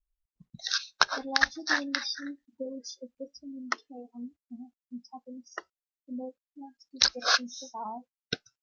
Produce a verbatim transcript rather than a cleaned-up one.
The larger the initial dose of vitamin K on, uh, antagonist, the more pronounced these differences are.